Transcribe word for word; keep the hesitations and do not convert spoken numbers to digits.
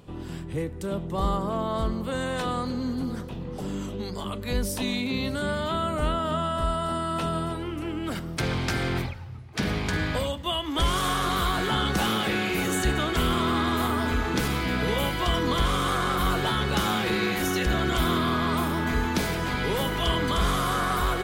හිට පාන්වයන් මගේ සීනරන් ඔබ මාළඟයි සිතනා ඔබ මාළඟයි සිතනා ඔබ